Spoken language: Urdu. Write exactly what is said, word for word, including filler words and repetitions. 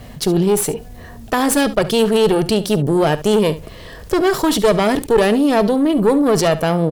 چولہے سے تازہ پکی ہوئی روٹی کی بو آتی ہے تو میں خوشگوار پرانی یادوں میں گم ہو جاتا ہوں.